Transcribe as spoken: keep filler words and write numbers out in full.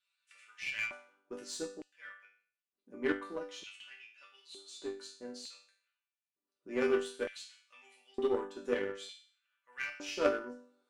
for shaft with a simple parapet, a mere collection of tiny pebbles, sticks, and silk. The others fixed a movable door to theirs, a round shutter